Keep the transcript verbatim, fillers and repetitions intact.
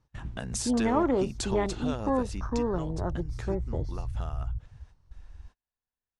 and still he told her that he did not and could not love her.